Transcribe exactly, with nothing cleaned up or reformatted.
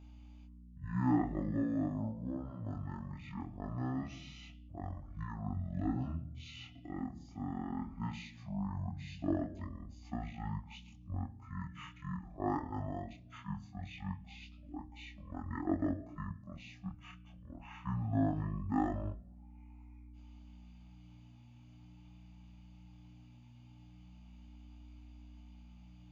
Yeah, hello everyone, my name is Johannes. I'm here in Lens. I have a history with starting physics, did my PhD high energy physics, like so many other people switched to machine learning then.